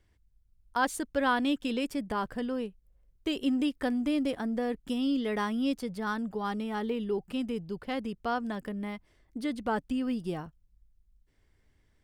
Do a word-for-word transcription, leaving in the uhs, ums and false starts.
अस पुराने किले च दाखल होए ते इं'दी कंधें दे अंदर केईं लड़ाइयें च जान गोआनै आह्‌ले लोकें दे दुखै दी भावना कन्नै जज्बाती होई गेआ।